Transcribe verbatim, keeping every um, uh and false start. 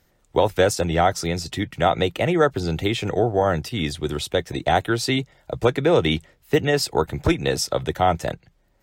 WealthVest and the Oxley Institute do not make any representation or warranties with respect to the accuracy, applicability, fitness, or completeness of the content.